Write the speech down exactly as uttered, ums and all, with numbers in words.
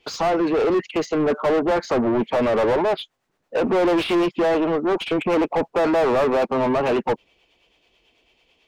sadece elit kesimde kalacaksa bu uçan arabalar e, böyle bir şeye ihtiyacımız yok. Çünkü helikopterler var. Zaten onlar helikopter